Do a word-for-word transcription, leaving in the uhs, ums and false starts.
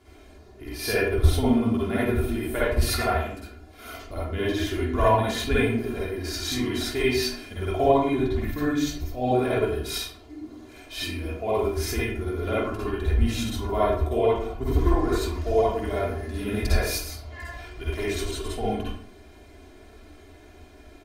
He said the postponement would negatively affect his client. But Magistrate Brown explained that it is a serious case and the court needed to be furnished with all the evidence. She then ordered the state that the laboratory technicians provide the court with a progress report regarding the D N A tests. The case was postponed